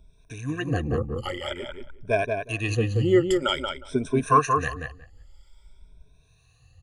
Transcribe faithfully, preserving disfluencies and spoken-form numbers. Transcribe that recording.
Do you remember, I added, that it is a year tonight since we first met?